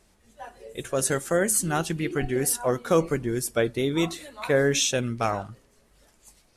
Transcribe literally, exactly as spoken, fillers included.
It was her first not to be produced or co-produced by David Kershenbaum.